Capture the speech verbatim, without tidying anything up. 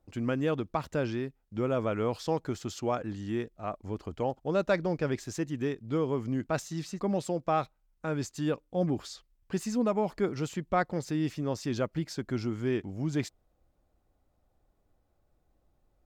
une manière de partager de la valeur sans que ce soit lié à votre temps. On attaque donc avec ces sept idées de revenus passifs. Commençons par investir en bourse. Précisons d'abord que je ne suis pas conseiller financier. J'applique ce que je vais vous expliquer.